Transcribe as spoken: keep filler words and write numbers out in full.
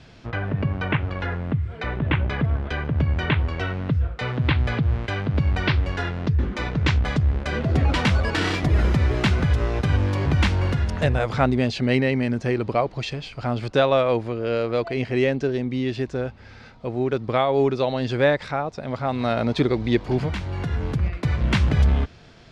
En uh, we gaan die mensen meenemen in het hele brouwproces. We gaan ze vertellen over uh, welke ingrediënten er in bier zitten, over hoe dat brouwen, hoe dat allemaal in zijn werk gaat. En we gaan uh, natuurlijk ook bier proeven.